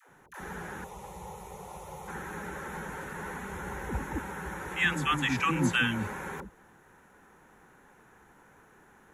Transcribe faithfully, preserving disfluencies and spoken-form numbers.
vierundzwanzig Stunden Zelt.